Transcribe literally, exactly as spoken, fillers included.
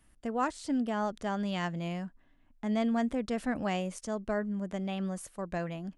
They watched him gallop down the avenue, and then went their different ways, still burdened with a nameless foreboding.